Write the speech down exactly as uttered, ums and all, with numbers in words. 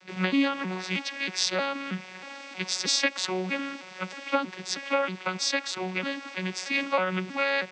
In many animals, it's, it's, um, it's the sex organ of the plant. It's a flowering plant sex organ, and it's the environment where